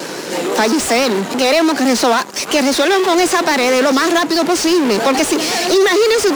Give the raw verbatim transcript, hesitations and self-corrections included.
fallecer. Queremos que, resuelva, que resuelvan con esa pared lo más rápido posible, porque si, imagínense